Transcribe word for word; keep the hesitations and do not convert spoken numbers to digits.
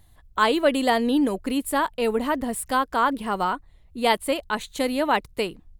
आईवडिलांनी नोकरीचा एवढा धसका का घ्यावा, याचे आश्चर्य वाटते.